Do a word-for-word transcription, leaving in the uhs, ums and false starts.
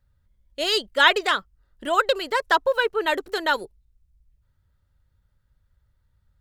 ఏయ్ గాడిద. రోడ్డు మీద తప్పు వైపు నడుపుతున్నావు.